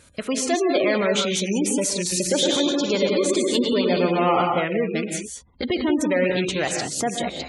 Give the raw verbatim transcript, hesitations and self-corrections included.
If we study the air motions in these systems sufficiently to get at least an inkling of the law of their movements, it becomes a very interesting subject.